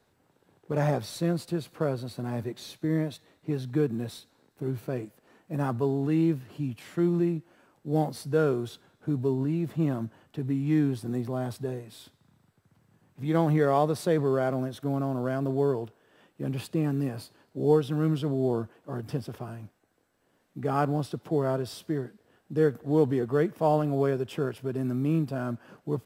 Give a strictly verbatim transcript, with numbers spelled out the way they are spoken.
But I have sensed his presence and I have experienced his goodness through faith. And I believe he truly wants those who believe him to be used in these last days. If you don't hear all the saber rattling that's going on around the world, you understand this. Wars and rumors of war are intensifying. God wants to pour out his Spirit. There will be a great falling away of the church, but in the meantime, we're